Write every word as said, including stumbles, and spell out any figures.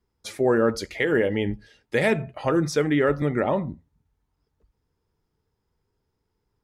four yards a carry. I mean, they had one hundred seventy yards on the ground.